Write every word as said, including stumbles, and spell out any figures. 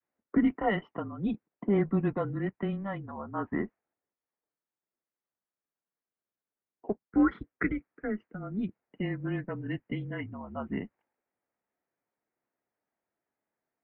繰り返したのにテーブルが濡れていないのはなぜ？コップをひっくり返したのにテーブルが濡れていないのはなぜ？